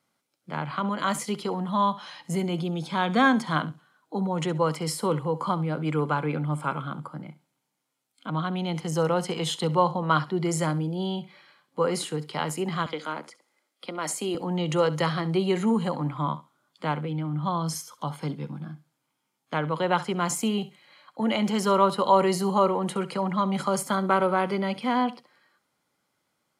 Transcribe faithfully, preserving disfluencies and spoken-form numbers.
در همون عصری که اونها زندگی می‌کردند هم او موجبات صلح و کامیابی رو برای اونها فراهم کنه. اما همین انتظارات اشتباه و محدود زمینی باعث شد که از این حقیقت که مسیح اون نجات دهنده روح اونها در بین اونهاست غافل بمونن. در واقع وقتی مسیح اون انتظارات و آرزوها رو اونطور که اونها میخواستن برآورده نکرد،